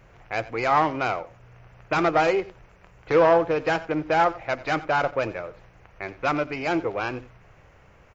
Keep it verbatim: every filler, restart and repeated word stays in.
As we all know, some of these, too old to adjust themselves, have jumped out of windows, and some of the younger ones